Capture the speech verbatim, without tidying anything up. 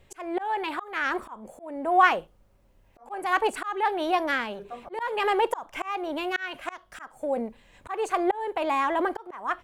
ฉันลื่นในห้องน้ำของคุณด้วยคุณจะรับผิดชอบเรื่องนี้ยังไงเรื่องนี้มันไม่จบแค่นี้ง่ายๆแค่ค่ะคุณเพราะที่ฉันลื่นไปแล้วแล้วมันก็แบบว่า